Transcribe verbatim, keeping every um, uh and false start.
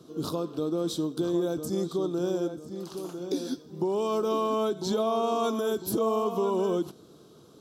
میخواد داداشو غیرتی کنه. برو جان تو بود